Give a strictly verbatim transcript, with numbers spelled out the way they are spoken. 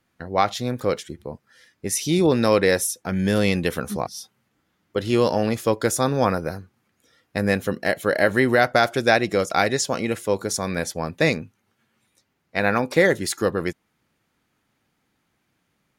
or watching him coach people is he will notice a million different flaws, but he will only focus on one of them. And then from for every rep after that, he goes, I just want you to focus on this one thing. And I don't care if you screw up everything.